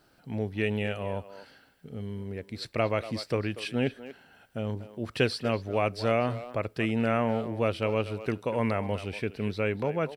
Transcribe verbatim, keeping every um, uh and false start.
mówienie o um, jakichś sprawach historycznych. Ówczesna władza partyjna uważała, że tylko ona może się tym zajmować.